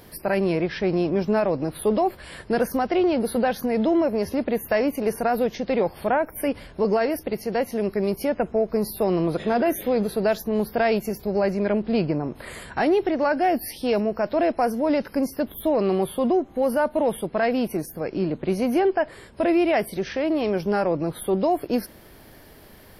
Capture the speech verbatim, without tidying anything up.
В стороне решений международных судов на рассмотрение Государственной Думы внесли представители сразу четырех фракций во главе с председателем Комитета по конституционному законодательству и государственному строительству Владимиром Плигиным. Они предлагают схему, которая позволит Конституционному суду по запросу правительства или президента проверять решения международных судов и